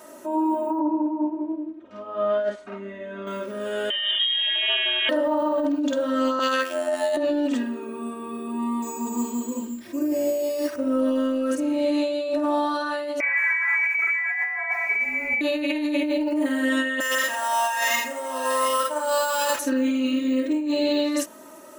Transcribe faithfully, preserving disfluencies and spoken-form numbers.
Sleep is